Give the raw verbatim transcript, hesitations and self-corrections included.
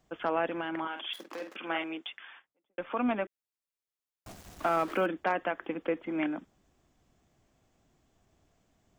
salarii mai mari și prețuri mai mici. Reformele uh, prioritatea activității mele.